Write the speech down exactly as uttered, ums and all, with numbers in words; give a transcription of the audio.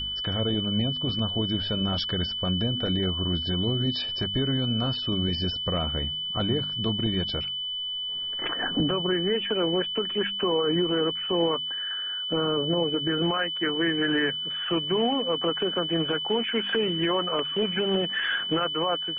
З раёну Менску знаходзіўся наш корэспандэнт Олег Груздзіловіч. Цяпер ён на сувязі з Прагай. Олег, добрый вечер. Добрый вечер. Вот только что Юрия Рябцова знову без майки вывели в суду. Процесс над ним закончился, и он осудженный на двадцать